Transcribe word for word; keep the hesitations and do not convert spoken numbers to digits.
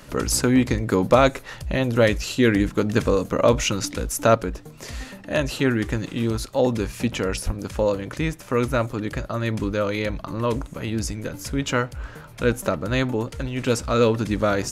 So you can go back, and right here you've got developer options. Let's tap it. And here you can use all the features from the following list. For example, you can enable the O E M unlocked by using that switcher. Let's tap enable, and you just allow the device